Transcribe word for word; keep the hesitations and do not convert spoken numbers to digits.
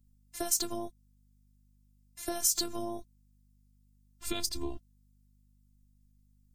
Festival. Festival. Festival.